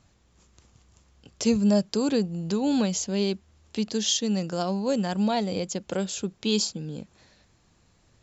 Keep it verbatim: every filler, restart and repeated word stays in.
ты в натуре думай своей петушиной головой нормально я тебя прошу песню мне